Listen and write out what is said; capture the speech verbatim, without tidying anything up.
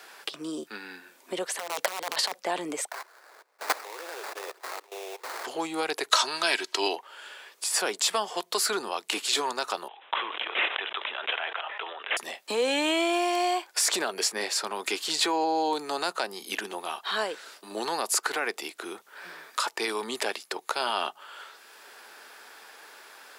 時に、うん、弥勒さんが行かれる場所ってあるんですか？そう言われて考えると、実は一番ホッとするのは劇場の中の空気を吸ってる時なんじゃないかなって思うんですね。へー、好きなんですね。その劇場の中にいるのが、はい、物が作られていく過程を見たりとか、